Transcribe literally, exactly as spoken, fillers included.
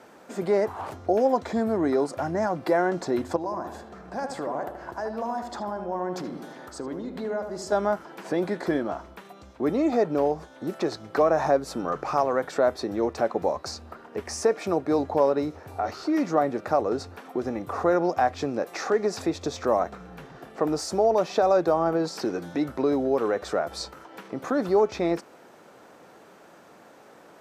Forget, all Okuma reels are now guaranteed for life. That's right, a lifetime warranty. So when you gear up this summer, think Okuma. When you head north, you've just got to have some Rapala X-Straps in your tackle box. Exceptional build quality, a huge range of colours, with an incredible action that triggers fish to strike. From the smaller shallow divers to the big blue water X-Straps. Improve your chance